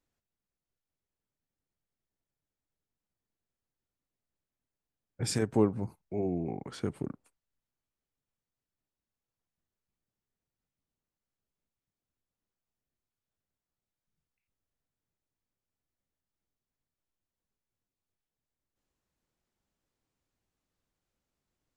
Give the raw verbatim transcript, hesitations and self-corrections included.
Ese pulpo. Uh, ese pulpo.